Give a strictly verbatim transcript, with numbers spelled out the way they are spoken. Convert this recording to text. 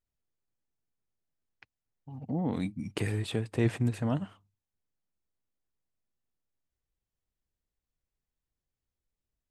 Uy, ¿qué has hecho este fin de semana?